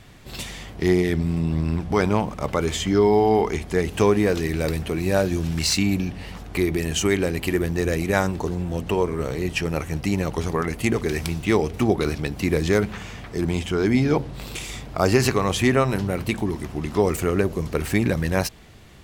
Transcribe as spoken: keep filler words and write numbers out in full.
Eh, bueno, apareció esta historia de la eventualidad de un misil que Venezuela le quiere vender a Irán con un motor hecho en Argentina o cosas por el estilo, que desmintió o tuvo que desmentir ayer el ministro de Vido. Ayer se conocieron en un artículo que publicó Alfredo Leuco en Perfil, amenazas